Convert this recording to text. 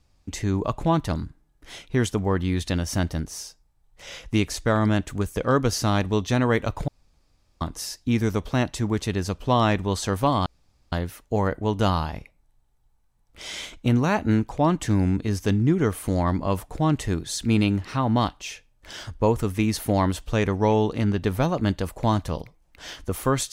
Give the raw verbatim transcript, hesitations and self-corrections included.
to a quantum. Here's the word used in a sentence. The experiment with the herbicide will generate a quantum response. Either the plant to which it is applied will survive, or it will die. In Latin, quantum is the neuter form of quantus, meaning how much. Both of these forms played a role in the development of quantal. The first